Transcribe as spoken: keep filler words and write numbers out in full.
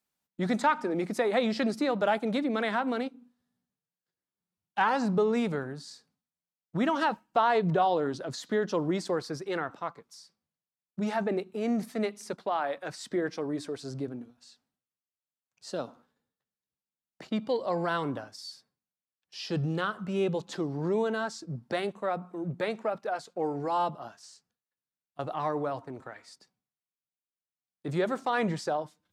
You can talk to them. You can say, hey, you shouldn't steal, but I can give you money. I have money. As believers, we don't have five dollars of spiritual resources in our pockets. We have an infinite supply of spiritual resources given to us. So, people around us should not be able to ruin us, bankrupt, bankrupt us, or rob us of our wealth in Christ. If you ever find yourself